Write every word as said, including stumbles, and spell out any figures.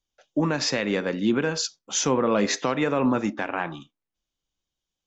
una sèrie de llibres sobre la història del Mediterrani.